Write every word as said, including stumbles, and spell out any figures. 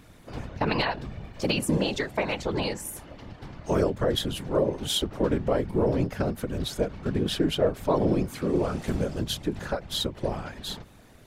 Coming up, today's major financial news. Oil prices rose, supported by growing confidence that producers are following through on commitments to cut supplies.